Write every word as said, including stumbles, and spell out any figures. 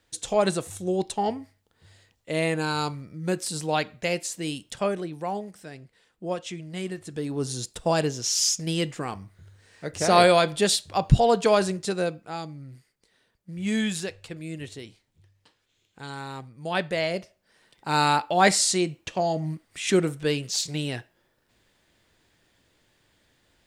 as tight as a floor tom. And um, Mitz is like, that's the totally wrong thing. What you needed to be was as tight as a snare drum. Okay. So I'm just apologising to the um, music community. Um, my bad. Uh, I said tom should have been snare.